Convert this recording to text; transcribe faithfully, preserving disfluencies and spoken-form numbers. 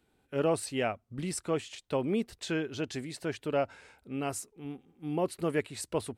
Rosja, bliskość to mit czy rzeczywistość, która nas m- mocno w jakiś sposób